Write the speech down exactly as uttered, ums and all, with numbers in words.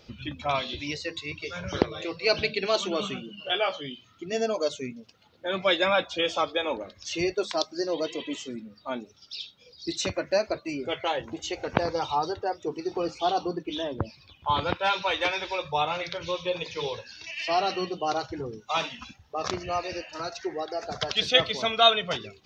ठीक ठाक जी बीएस ठीक है छोटी अपनी किनवा सुआ सुई पहला सुई कितने दिन होगा सुई ने ਇਹਨੂੰ ਭਾਈ ਜਾਨ छह सात दिन होगा छह तो सात दिन होगा छोटी सुई ने हां जी पीछे कट्टा कट्टी है कट्टा है पीछे कट्टा है हाजिर टाइम छोटी दे कोल सारा दूध कितना है हाजिर टाइम भाई जान दे कोल बारह लीटर दूध दे निचोड़ सारा दूध बारह किलो है हां जी बाकी जनाब दे थना च को वादा काटा किसी किस्म दा नहीं भाई जान